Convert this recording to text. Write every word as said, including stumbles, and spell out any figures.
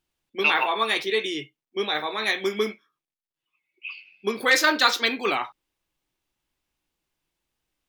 มึงหมายความว่าไงคิดได้ดีมึงหมายความว่าไงมึงมึงมึง question judgment กูเหรอ